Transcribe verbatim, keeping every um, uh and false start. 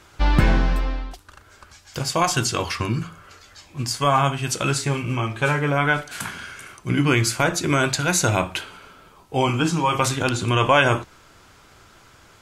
Das war's jetzt auch schon. Und zwar habe ich jetzt alles hier unten in meinem Keller gelagert. Und übrigens, falls ihr mal Interesse habt und wissen wollt, was ich alles immer dabei habe,